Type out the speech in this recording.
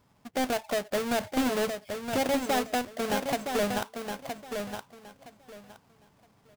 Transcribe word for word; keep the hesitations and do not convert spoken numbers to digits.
terracota y marfiles que resaltan una compleja, una compleja, una compleja